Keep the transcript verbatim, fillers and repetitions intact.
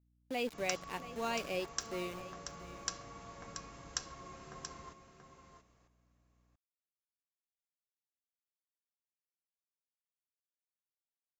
Place red at Y eight soon.